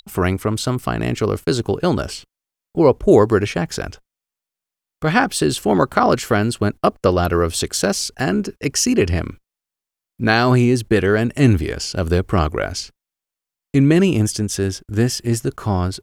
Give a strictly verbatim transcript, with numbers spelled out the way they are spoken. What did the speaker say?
suffering from some financial or physical illness, or a poor British accent. Perhaps his former college friends went up the ladder of success and exceeded him. Now he is bitter and envious of their progress. In many instances, this is the cause